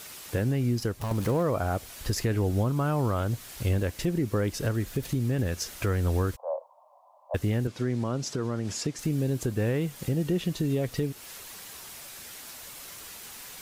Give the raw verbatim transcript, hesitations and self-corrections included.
Then they use their Pomodoro app to schedule a one mile run and activity breaks every fifty minutes during the workday. At the end of three months, they're running sixty minutes a day in addition to the activity.